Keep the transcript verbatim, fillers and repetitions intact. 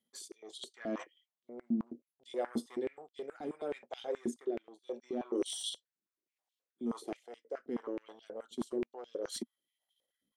esos que hay, digamos, tienen, tienen, hay una ventaja y es que la luz del día los, los afecta, pero en la noche son poderosísimos.